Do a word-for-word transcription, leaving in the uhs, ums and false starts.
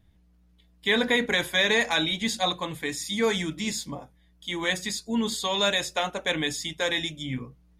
Kelkaj prefere aliĝis al konfesio judisma, kiu estis unusola restanta permesita religio.